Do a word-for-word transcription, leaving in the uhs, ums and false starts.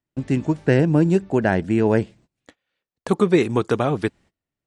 Bản tin quốc tế mới nhất của đài vê o a. Thưa quý vị, một tờ báo ở Việt